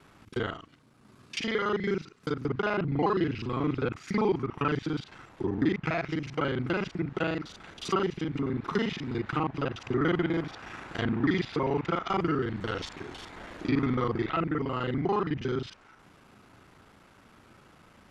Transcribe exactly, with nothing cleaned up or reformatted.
down. She argues that the bad mortgage loans that fueled the crisis were repackaged by investment banks, sliced into increasingly complex derivatives, and resold to other investors, even though the underlying mortgages